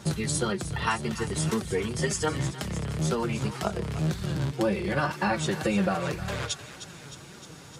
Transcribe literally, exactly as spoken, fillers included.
You just to like hack into the school grading system. So what do you think about it? Wait, you're not actually thinking about like